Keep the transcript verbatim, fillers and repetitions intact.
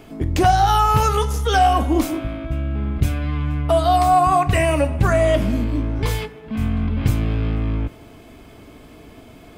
It goes slow all down the brain.